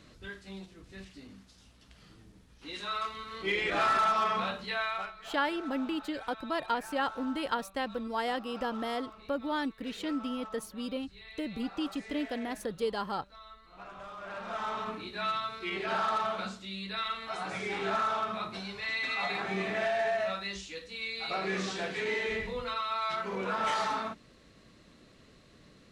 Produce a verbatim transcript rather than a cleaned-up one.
thirteen through fifteen. शाही मंडी च अकबर आसेआ उं'दे आस्तै बनोआया गेदा मैह्‌ल भगवान कृश्ण दियें तस्वीरें ते भित्ति चित्रें कन्नै सज्जे दा हा।